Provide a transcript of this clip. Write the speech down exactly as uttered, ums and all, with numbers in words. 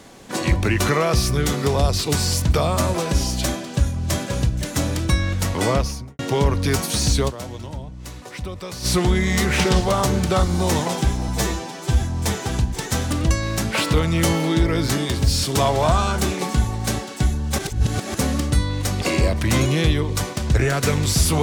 и прекрасных глаз усталость. Вас не портит все равно, что-то свыше вам дано, что не выразить словами. И я пьянею рядом с вами.